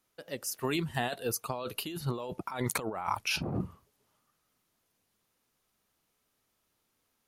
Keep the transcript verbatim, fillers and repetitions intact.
The extreme head is called keyslope anchorage.